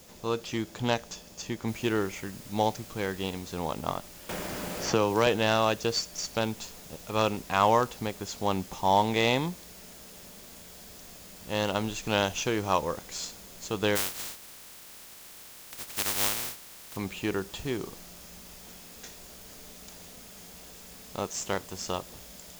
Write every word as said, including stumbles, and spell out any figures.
It'll let you connect to computers for multiplayer games and whatnot. So right now I just spent about an hour to make this one Pong game, and I'm just gonna show you how it works. So there's computer one, computer two. Let's start this up.